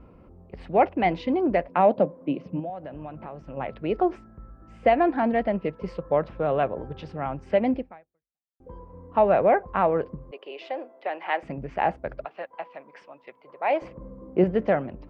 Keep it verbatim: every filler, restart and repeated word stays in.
It's worth mentioning that out of these more than one thousand light vehicles, seven hundred fifty support fuel level, which is around seventy-five percent. However, our dedication to enhancing this aspect of F M X one fifty device is determined.